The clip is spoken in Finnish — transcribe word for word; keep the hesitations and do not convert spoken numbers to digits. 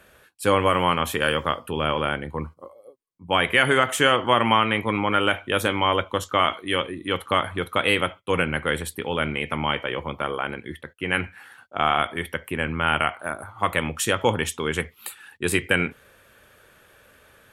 se on varmaan asia, joka tulee olemaan niin kuin vaikea hyväksyä varmaan niin kuin monelle jäsenmaalle, koska jo, jotka, jotka eivät todennäköisesti ole niitä maita, johon tällainen yhtäkkinen, ää, yhtäkkinen määrä ää, hakemuksia kohdistuisi. Ja sitten